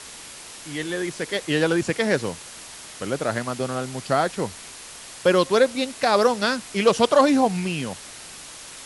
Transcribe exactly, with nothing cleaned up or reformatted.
Y él le dice, ¿qué? Y ella le dice, ¿qué es eso? Pues le traje McDonald's al muchacho. Pero tú eres bien cabrón, ¿ah? ¿eh? Y los otros hijos míos.